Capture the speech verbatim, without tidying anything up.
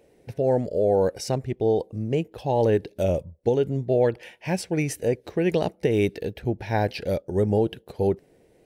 Forum, or some people may call it a bulletin board, has released a critical update to patch a remote code